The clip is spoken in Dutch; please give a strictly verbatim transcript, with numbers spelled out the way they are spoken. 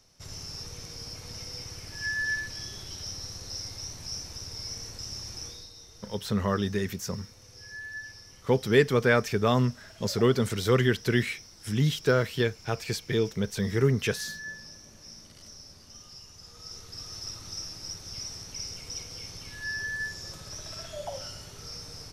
Op zijn Harley Davidson. God weet wat hij had gedaan als er ooit een verzorger terug vliegtuigje had gespeeld met zijn groentjes.